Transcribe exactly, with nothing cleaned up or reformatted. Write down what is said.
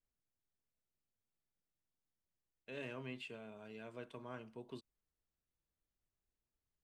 É, realmente, a I A vai tomar em poucos.